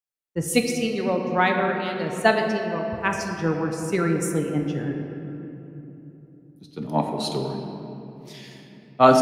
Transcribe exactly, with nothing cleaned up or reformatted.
The sixteen-year-old driver and a seventeen-year-old passenger were seriously injured. Just an awful story. Uh,